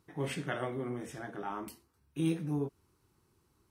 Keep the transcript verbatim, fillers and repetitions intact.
कोशिश कर रहा हूँ कि उनमें से ना कलाम एक दो